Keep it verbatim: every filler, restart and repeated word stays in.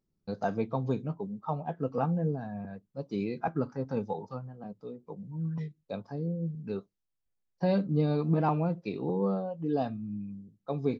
Ừ, tại vì công việc nó cũng không áp lực lắm, nên là nó chỉ áp lực theo thời vụ thôi, nên là tôi cũng cảm thấy được. Thế như bên ông á, kiểu ờ, đi làm công việc